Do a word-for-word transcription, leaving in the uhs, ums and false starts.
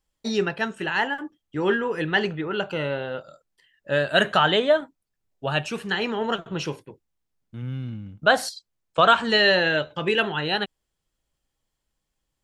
اي مكان في العالم يقول له الملك بيقول لك آه، آه، اركع ليا وهتشوف نعيم عمرك ما شفته. امم. بس فراح لقبيله معينه